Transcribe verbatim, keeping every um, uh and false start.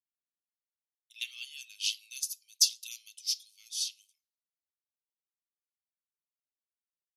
Il est marié à la gymnaste Matilda Matuszkowa-Żylova.